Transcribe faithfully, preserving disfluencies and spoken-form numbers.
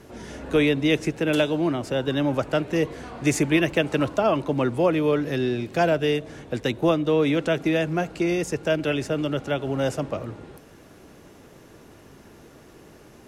que hoy en día existen en la comuna. O sea, tenemos bastantes disciplinas que antes no estaban, como el voleibol, el karate, el taekwondo y otras actividades más que se están realizando en nuestra comuna de San Pablo.